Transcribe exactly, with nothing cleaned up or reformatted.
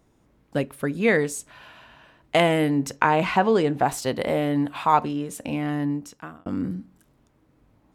like for years. And I heavily invested in hobbies and um,